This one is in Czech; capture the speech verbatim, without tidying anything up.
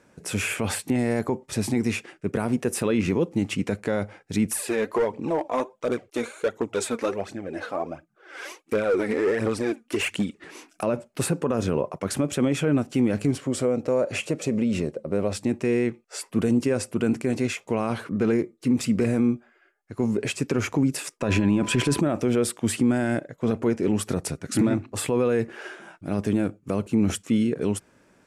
Což vlastně je jako přesně, když vyprávíte celý život něčí, tak říct si jako, no a tady těch jako deset let vlastně vynecháme. To je, je hrozně těžký, ale to se podařilo. A pak jsme přemýšleli nad tím, jakým způsobem to ještě přiblížit, aby vlastně ty studenti a studentky na těch školách byli tím příběhem jako ještě trošku víc vtažený a přišli jsme na to, že zkusíme jako zapojit ilustrace. Tak jsme mm. oslovili relativně velké množství ilustrací